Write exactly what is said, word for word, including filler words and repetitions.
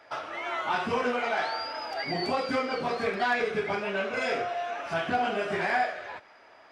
அதோடு விடல முப்பத்தி ஒன்று பத்து இரண்டாயிரத்தி பன்னெண்டு அன்று சட்டமன்றத்தில்